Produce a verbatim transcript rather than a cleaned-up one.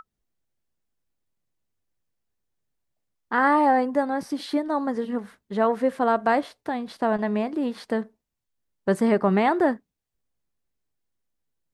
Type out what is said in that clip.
Ah, eu ainda não assisti não, mas eu já, já ouvi falar bastante, estava na minha lista. Você recomenda?